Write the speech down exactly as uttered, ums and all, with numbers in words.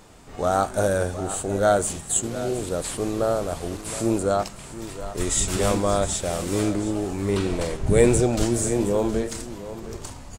wa uh, ufungazi tu za sunna na hufunza e, shinyama, shamindu, mine, gwenzi, mbuzi, nyombe